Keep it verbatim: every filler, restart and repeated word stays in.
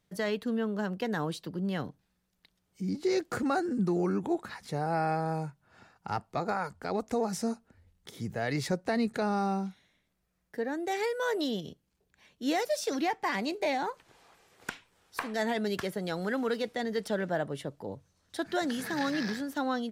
여자아이 두 명과 함께 나오시더군요. 이제 그만 놀고 가자. 아빠가 아까부터 와서 기다리셨다니까. 그런데 할머니, 이 아저씨 우리 아빠 아닌데요? 순간 할머니께서는 영문을 모르겠다는 듯 저를 바라보셨고 저 또한 이 상황이 무슨 상황인지